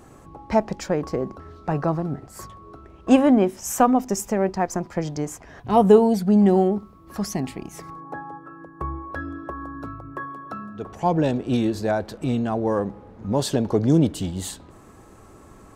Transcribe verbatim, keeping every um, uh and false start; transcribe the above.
perpetrated by governments, even if some of the stereotypes and prejudice are those we know for centuries. The problem is that in our Muslim communities,